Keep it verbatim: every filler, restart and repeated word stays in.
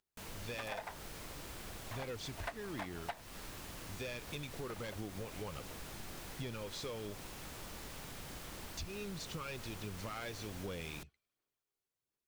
that that are superior that any quarterback would want one of them. You know, so teams trying to devise a way